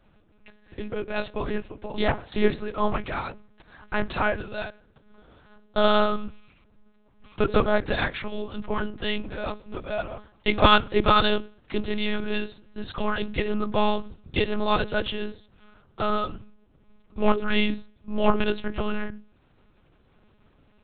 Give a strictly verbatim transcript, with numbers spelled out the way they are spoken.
Facebook, basketball, and football. Yeah, seriously, oh my god. I'm tired of that. Um, but go back to actual important thing um, about Iguodala. Iguodala continue his, his scoring, get him the ball, get him a lot of touches, um, more threes, more minutes for Jordan.